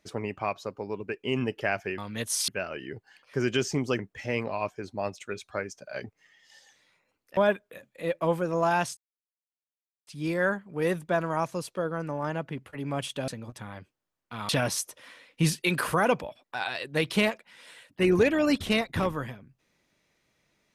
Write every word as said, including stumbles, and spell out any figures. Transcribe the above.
when he pops up a little bit in the cafe um, it's value, because it just seems like paying off his monstrous price tag. What over the last year with Ben Roethlisberger in the lineup, he pretty much does single time. Um, just he's incredible. Uh, they can't, they literally can't cover him.